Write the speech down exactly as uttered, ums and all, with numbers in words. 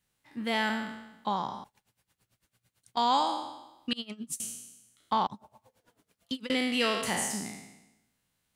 them all. All means all, even in the Old Testament.